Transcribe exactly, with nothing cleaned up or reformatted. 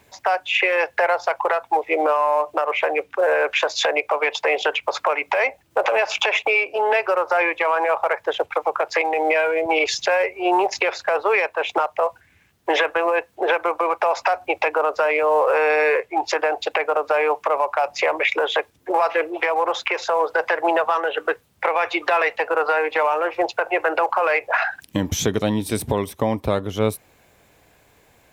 Stać teraz akurat mówimy o naruszeniu przestrzeni powietrznej Rzeczypospolitej. Natomiast wcześniej innego rodzaju działania o charakterze prowokacyjnym miały miejsce i nic nie wskazuje też na to, że były, żeby były to ostatni tego rodzaju y, incydent czy tego rodzaju prowokacja. Myślę, że władze białoruskie są zdeterminowane, żeby prowadzić dalej tego rodzaju działalność, więc pewnie będą kolejne. Przy granicy z Polską także